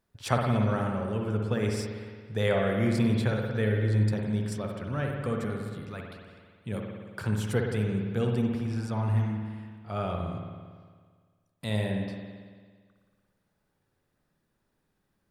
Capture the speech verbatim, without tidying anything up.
chucking them around all over the place. They are using each other. They are using techniques left and right. Gojo's like, you know, constricting building pieces on him, um, and